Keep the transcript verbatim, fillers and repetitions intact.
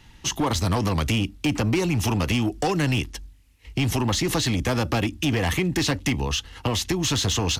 Els quarts de nou del matí i també a l'informatiu Ona Nit. Informació facilitada per Iberagentes Activos, els teus assessors